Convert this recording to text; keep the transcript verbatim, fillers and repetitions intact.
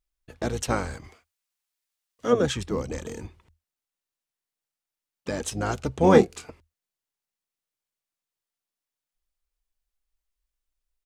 at a time. Unless you're throwing that in. That's not the point.